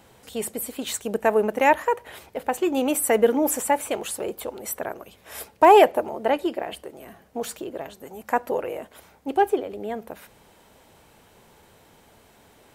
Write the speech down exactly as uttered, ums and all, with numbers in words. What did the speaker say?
специфический бытовой матриархат в последние месяцы обернулся совсем уж своей темной стороной. Поэтому, дорогие граждане, мужские граждане, которые не платили алиментов,